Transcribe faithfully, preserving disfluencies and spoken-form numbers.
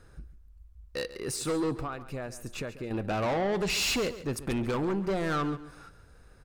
a solo podcast to check in about all the shit that's been going down